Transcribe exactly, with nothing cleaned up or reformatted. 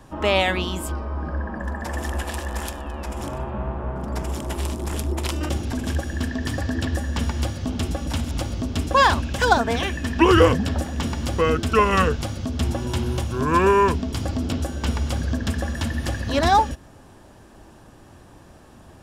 Berries. Well, hello there. Look up! Back there! You know,